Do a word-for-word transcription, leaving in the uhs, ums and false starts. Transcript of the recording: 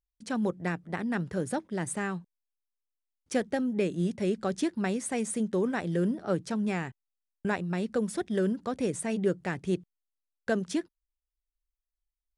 cho một đạp đã nằm thở dốc là sao? Chợt Tâm để ý thấy có chiếc máy xay sinh tố loại lớn ở trong nhà. Loại máy công suất lớn có thể xay được cả thịt. Cầm chiếc